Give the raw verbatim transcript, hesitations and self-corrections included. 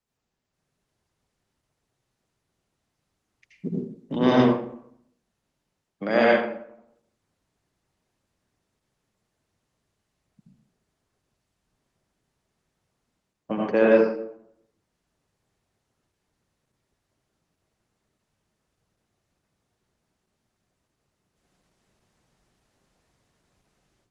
امم تمام. ممتاز.